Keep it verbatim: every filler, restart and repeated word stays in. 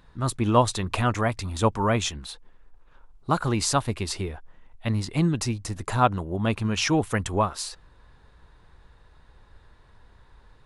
Must be lost in counteracting his operations. Luckily Suffolk is here, and his enmity to the Cardinal will make him a sure friend to us.